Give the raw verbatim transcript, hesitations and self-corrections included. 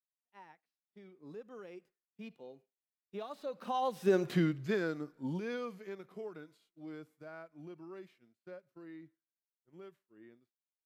acts to liberate people, he also calls them to then live in accordance with that liberation, set free and live free. And